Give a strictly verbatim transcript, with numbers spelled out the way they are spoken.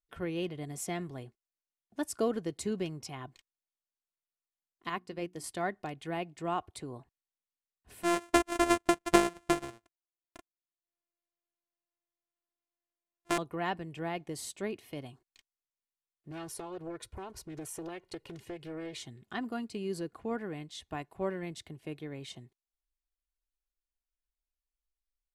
created in assembly. Let's go to the Tubing tab. Activate the Start by Drag-Drop tool. I'll grab and drag this straight fitting. Now SOLIDWORKS prompts me to select a configuration. I'm going to use a quarter inch by quarter inch configuration.